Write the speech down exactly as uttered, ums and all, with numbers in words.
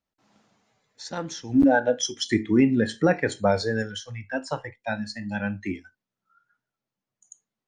Samsung ha anat substituint les plaques base de les unitats afectades en garantia.